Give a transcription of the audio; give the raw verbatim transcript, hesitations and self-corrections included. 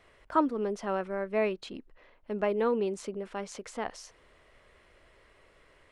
Compliments, however, are very cheap, and by no means signify success.